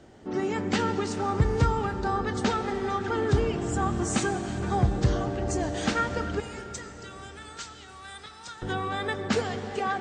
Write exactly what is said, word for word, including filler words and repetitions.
Be a congresswoman, no a garbage woman, no police officer, home carpenter. I could be